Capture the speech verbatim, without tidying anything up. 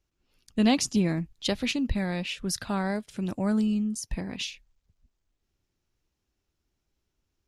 The next year, Jefferson Parish was carved from the Orleans Parish.